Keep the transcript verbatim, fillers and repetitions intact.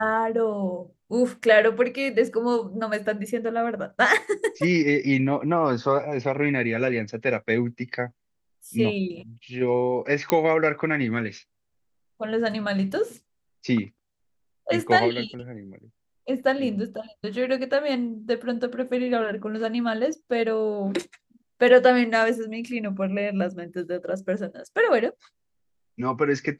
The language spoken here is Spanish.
Claro, uf, claro, porque es como no me están diciendo la verdad. Sí, eh, y no, no, eso, eso arruinaría la alianza terapéutica. No, Sí, yo escojo hablar con animales. con los animalitos. Sí, Está escojo hablar con lindo, los animales. está Sí. lindo, está lindo. Yo creo que también de pronto preferiría hablar con los animales, pero, pero también a veces me inclino por leer las mentes de otras personas. Pero bueno, No, pero es que